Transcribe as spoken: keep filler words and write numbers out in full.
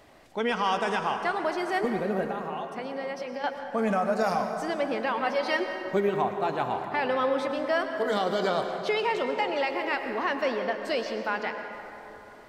贵民好，大家好。张东博先生。贵民观众朋友大家好。财经专家宪哥。贵民好，大家好。资深媒体人张永华先生。贵民好，大家好。还有人文牧师斌哥。贵民好，大家好。新闻一开始，我们带您来看看武汉肺炎的最新发展。